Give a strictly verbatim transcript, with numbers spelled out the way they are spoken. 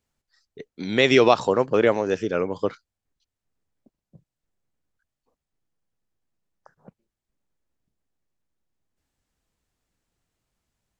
medio bajo, ¿no? Podríamos decir, a lo mejor.